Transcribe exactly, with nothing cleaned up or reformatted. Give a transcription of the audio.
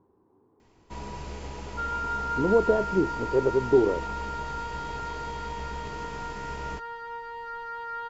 Ну вот и отлично, когда ты дура.